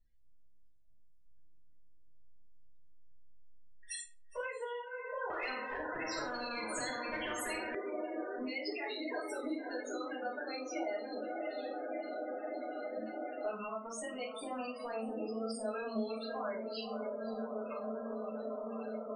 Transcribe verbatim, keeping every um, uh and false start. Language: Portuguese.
Pois é, não, é impressionante. Você acredita que eu sempre, desde que a gente sobre pessoas, exatamente essa. Você vê que a minha influência no museu é muito forte.